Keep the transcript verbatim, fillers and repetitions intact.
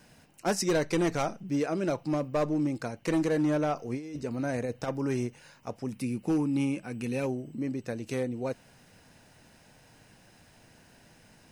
An sigira kɛnɛ kan bi an bɛna kuma babu min kan kɛrɛnkɛrɛnnenya la o ye jamana yɛrɛ taabolo ye a politiki ko ni a gɛlɛyaw min bɛ tali kɛ ni waati